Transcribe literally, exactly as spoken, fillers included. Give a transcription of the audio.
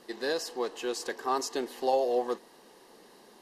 This with just a constant flow over